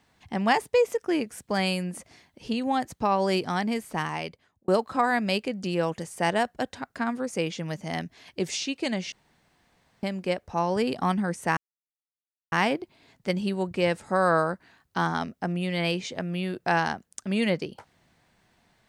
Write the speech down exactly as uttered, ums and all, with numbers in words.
And Wes basically explains he wants Paulie on his side. Will Kara make a deal to set up a t- conversation with him if she can assure him get Paulie on her side? Then he will give her um, immunity, immu- uh, immunity.